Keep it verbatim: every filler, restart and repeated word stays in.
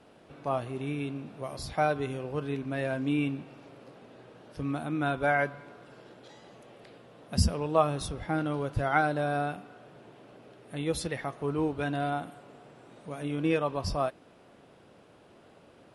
الطاهرين وأصحابه الغر الميامين، ثم أما بعد، أسأل الله سبحانه وتعالى أن يصلح قلوبنا وأن ينير بصائرنا.